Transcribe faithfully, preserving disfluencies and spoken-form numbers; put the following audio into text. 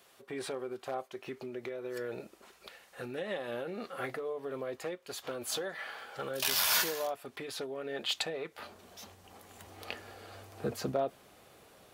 piece over the top to keep them together, and and then I go over to my tape dispenser and I just peel off a piece of one inch tape that's about